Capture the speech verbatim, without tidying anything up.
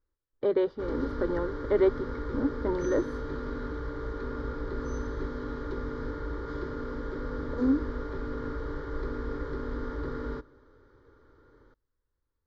hereje en español, heretic, ¿no? En inglés.